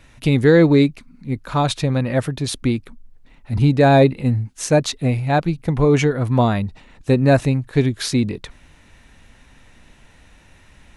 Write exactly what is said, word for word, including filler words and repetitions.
became very weak. It cost him an effort to speak, and he died in such a happy composure of mind that nothing could exceed it.